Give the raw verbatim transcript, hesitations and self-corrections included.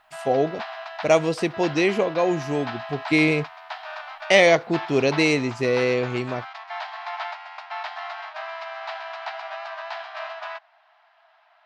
folga para você poder jogar o jogo, porque é a cultura deles, é o Rei Macaco.